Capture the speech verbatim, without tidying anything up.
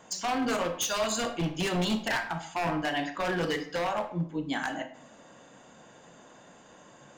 Sfondo roccioso, il dio Mitra affonda nel collo del toro un pugnale.